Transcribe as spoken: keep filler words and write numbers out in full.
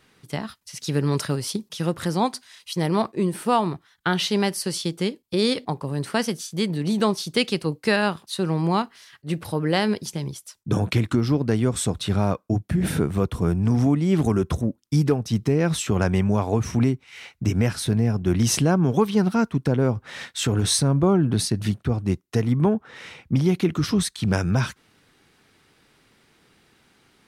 C'est ce qu'ils veulent montrer aussi, qui représente finalement une forme, un schéma de société et, encore une fois, cette idée de l'identité qui est au cœur, selon moi, du problème islamiste. Dans quelques jours, d'ailleurs, sortira au P U F votre nouveau livre, Le trou identitaire, sur la mémoire refoulée des mercenaires de l'islam. On reviendra tout à l'heure sur le symbole de cette victoire des talibans, mais il y a quelque chose qui m'a marqué.